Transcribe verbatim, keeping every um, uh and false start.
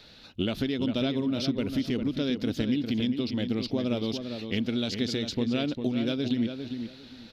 La feria contará con una superficie bruta de trece mil quinientos metros cuadrados, entre las que se expondrán unidades limitadas